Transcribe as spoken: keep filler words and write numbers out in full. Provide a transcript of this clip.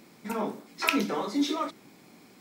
How? Tony's dancing. She likes